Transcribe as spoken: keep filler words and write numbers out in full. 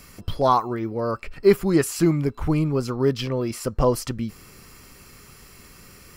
plot rework if we assume the Queen was originally supposed to be